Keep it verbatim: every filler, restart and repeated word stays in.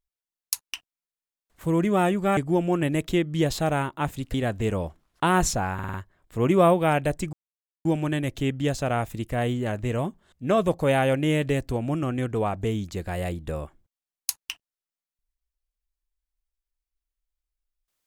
Bũrũri wa Uganda nĩguo mũnene kĩbiacara Afrika irathĩro. Aca, bũrũri wa Uganda tiguo mũnene kĩbiacara Afrika irathĩro, no thoko yayo nĩ yendetwo mũno nĩ ũndũ wa bei njega ya indo.